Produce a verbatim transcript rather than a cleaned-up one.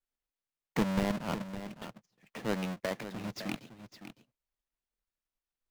The man answered, turning back to his reading.